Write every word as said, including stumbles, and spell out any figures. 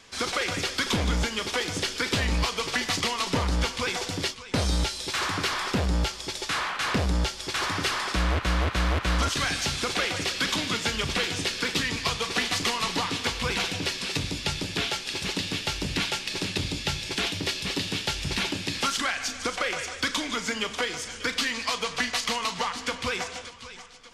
The bass, the cougars in your face. The king of the beat's gonna rock the place. The scratch, the bass, the cougars in your face. The king of the beat's gonna rock the place. The scratch, the bass, the cougars in your face. The king of the beat's gonna rock the place.